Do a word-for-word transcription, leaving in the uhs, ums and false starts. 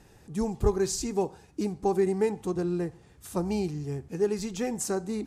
di un progressivo impoverimento delle famiglie e dell'esigenza di